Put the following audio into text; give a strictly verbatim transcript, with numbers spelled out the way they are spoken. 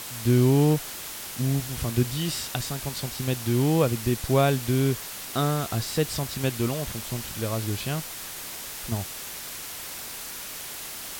de haut, ou enfin de dix à cinquante centimètres de haut, avec des poils de un à sept centimètres de long en fonction de toutes les races de chiens. Non.